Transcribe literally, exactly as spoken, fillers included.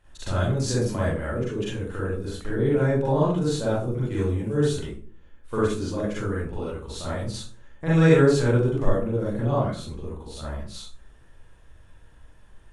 time, and since my marriage, which had occurred at this period, I belonged to the staff of McGill University, first as lecturer in political science, and later as head of the Department of Economics and Political Science.